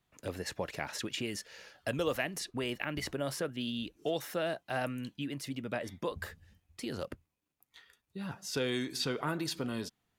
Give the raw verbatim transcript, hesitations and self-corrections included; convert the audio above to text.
of this podcast, which is a Mill event with Andy Spinosa, the author. Um, you interviewed him about his book. Tee us up. Yeah, so so Andy Spinosa